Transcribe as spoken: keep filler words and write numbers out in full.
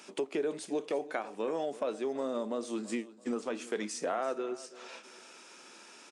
Eu tô querendo desbloquear o carvão, fazer uma, umas usinas mais diferenciadas.